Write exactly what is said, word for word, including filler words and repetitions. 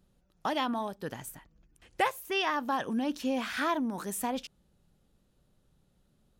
آدم‌ها دو دستن. دسته اول اونایی که هر موقع سر